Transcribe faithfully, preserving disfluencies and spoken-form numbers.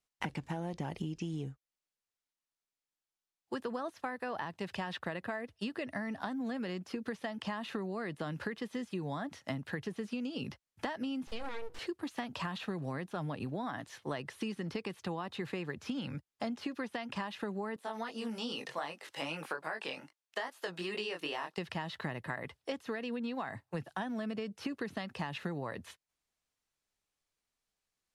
at capella dot e d u. With the Wells Fargo Active Cash credit card, you can earn unlimited two percent cash rewards on purchases you want and purchases you need. That means you earn two percent cash rewards on what you want, like season tickets to watch your favorite team, and two percent cash rewards on what you need, like paying for parking. That's the beauty of the Active Cash credit card. It's ready when you are, with unlimited two percent cash rewards.